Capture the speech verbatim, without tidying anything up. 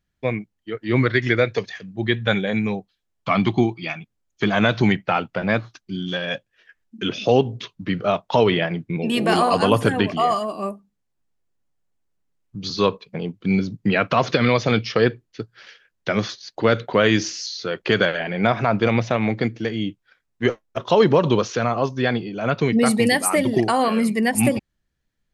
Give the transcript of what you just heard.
اصلا ي- يوم الرجل ده انتوا بتحبوه جدا لانه انتوا عندكم يعني في الاناتومي بتاع البنات ال- الحوض بيبقى قوي يعني، بيبقى اه والعضلات اوسع و- الرجل يعني. اه اه اه بالظبط، يعني بالنسبه يعني بتعرفوا تعملوا مثلا شويه، تعملوا سكوات كويس كده يعني. انما احنا عندنا مثلا ممكن تلاقي بيبقى قوي برضو، بس انا قصدي يعني الاناتومي مش بتاعكم بيبقى بنفس ال عندكم اه مش بنفس